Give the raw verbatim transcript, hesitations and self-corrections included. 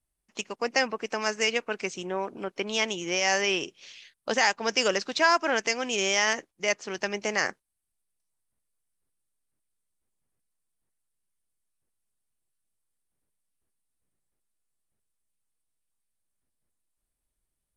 Tico, cuéntame un poquito más de ello porque si no, no tenía ni idea de, o sea, como te digo, lo he escuchado, pero no tengo ni idea de absolutamente nada.